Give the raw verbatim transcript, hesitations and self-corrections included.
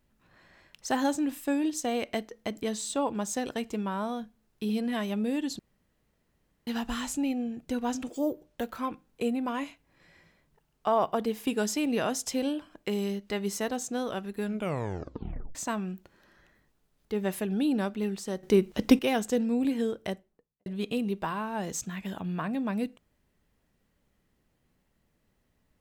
Så jeg havde sådan en følelse af, at, at jeg så mig selv rigtig meget i hende her, jeg mødtes. Det var bare sådan en, det var bare sådan en ro, der kom ind i mig. Og, og det fik os egentlig også til, øh, da vi satte os ned og begyndte at sammen. Det er i hvert fald min oplevelse, at det, at det gav os den mulighed, at, at vi egentlig bare snakkede om mange, mange